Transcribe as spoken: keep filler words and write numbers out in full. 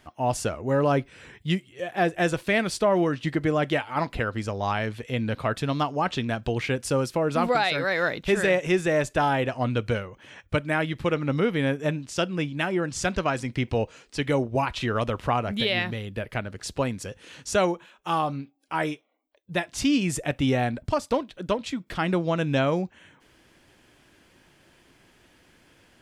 also, where like you as as a fan of Star Wars, you could be like, yeah, I don't care if he's alive in the cartoon. I'm not watching that bullshit. So as far as I'm right, concerned, right, right, his a, his ass died on Naboo. But now you put him in a movie, and, and suddenly now you're incentivizing people to go watch your other product that yeah. you made that kind of explains it. So um, I that tease at the end. Plus, don't don't you kind of want to know